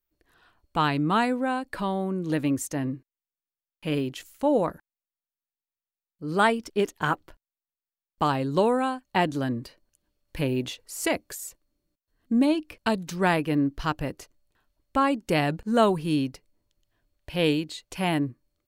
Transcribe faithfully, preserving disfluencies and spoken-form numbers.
by Myra Cone Livingston. Page four. Light It Up by Laura Edland. Page six. Make a Dragon Puppet by Deb Lougheed. Page ten.